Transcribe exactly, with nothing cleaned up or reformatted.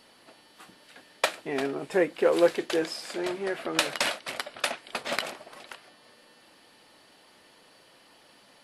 And I'll take a look at this thing here from the